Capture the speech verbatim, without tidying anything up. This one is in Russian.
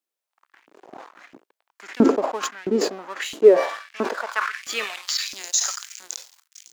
ты так похож на Алису ну вообще ну ты хотя бы тему не сменяешь как она